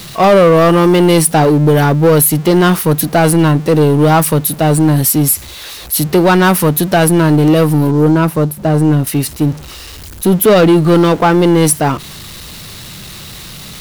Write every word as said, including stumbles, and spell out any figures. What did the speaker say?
Ọ rụrụ ọrụ minista ugboro abụọ site n'afọ two thousand three ruo afọ two thousand six, sitekwa n'afọ two thousand eleven ruo n'afọ two thousand fifteen, tutu ọ rigo n'ọkwa minista